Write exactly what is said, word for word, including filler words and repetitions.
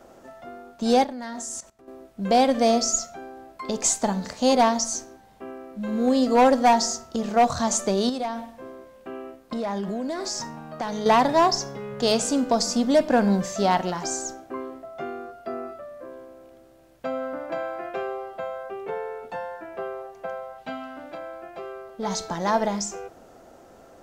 tiernas, verdes, extranjeras, muy gordas y rojas de ira, y algunas tan largas que es imposible pronunciarlas. Las palabras